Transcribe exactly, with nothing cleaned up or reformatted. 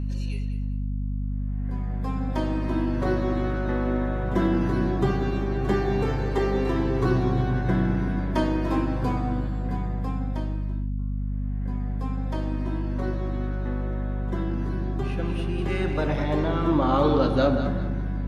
शमशीरे बरहना मांग अज़ब